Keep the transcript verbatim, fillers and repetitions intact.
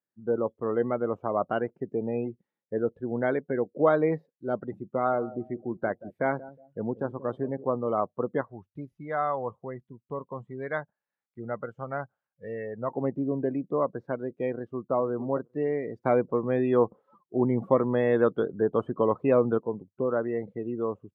de los problemas de los avatares que tenéis en los tribunales, pero ¿cuál es la principal dificultad? Quizás en muchas ocasiones cuando la propia justicia o el juez instructor considera que una persona eh, no ha cometido un delito a pesar de que hay resultado de muerte, está de por medio un informe de, de toxicología donde el conductor había ingerido